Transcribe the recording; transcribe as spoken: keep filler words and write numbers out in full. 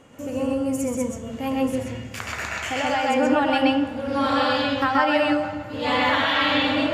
Speaking English since. Thank you. Hello guys, good morning. Good morning. How are you? Yeah.